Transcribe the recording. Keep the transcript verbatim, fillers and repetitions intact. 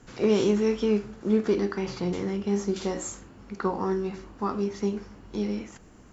wait is it okay repeat the question and I guess we just go on with what we think it is